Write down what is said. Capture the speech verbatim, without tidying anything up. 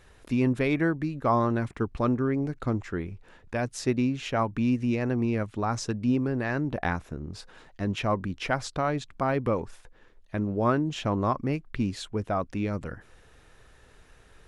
The invader be gone after plundering the country. That city shall be the enemy of Lacedaemon and Athens, and shall be chastised by both, and one shall not make peace without the other.